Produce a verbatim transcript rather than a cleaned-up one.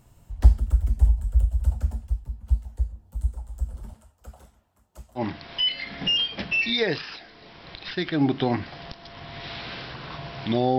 Yes, second button. No.